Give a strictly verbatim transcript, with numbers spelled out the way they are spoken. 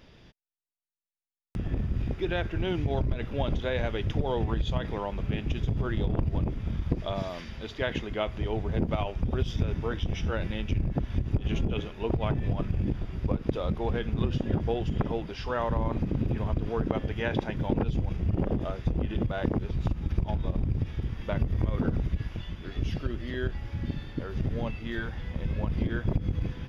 Good afternoon, More Medic One. Today I have a Toro recycler on the bench. It's a pretty old one. Um, it's actually got the overhead valve brakes and Stratton engine. It just doesn't look like one. But uh, go ahead and loosen your bolts and hold the shroud on. You don't have to worry about the gas tank on this one. Uh, to get it back, this is on the back of the motor. There's a screw here. There's one here and one here.